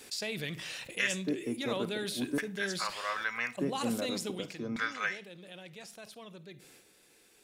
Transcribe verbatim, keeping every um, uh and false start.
saving. And, you know, there's there's a lot of things that we can do, and, and I guess that's one of the big